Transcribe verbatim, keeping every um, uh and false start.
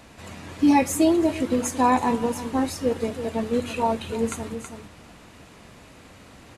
He had seen the shooting star and was persuaded that a meteorite reason.